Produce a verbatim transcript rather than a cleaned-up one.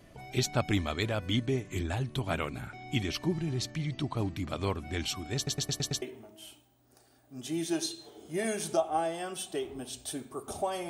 Esta primavera vive el Alto Garona y descubre el espíritu cautivador del sudeste. Jesus used the I am statements to proclaim